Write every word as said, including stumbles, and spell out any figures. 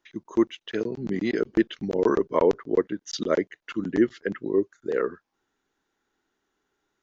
You could tell me a bit more about what it's like to live and work there.